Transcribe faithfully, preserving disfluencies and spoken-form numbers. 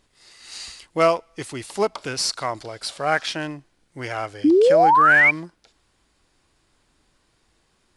Well, if we flip this complex fraction, we have a kilogram